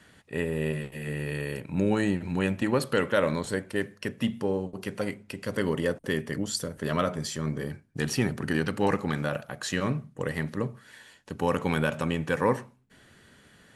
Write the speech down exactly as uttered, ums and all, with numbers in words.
eh, muy, muy antiguas, pero claro, no sé qué, qué tipo, qué, ta- qué categoría te, te gusta, te llama la atención de, del cine, porque yo te puedo recomendar acción, por ejemplo, te puedo recomendar también terror,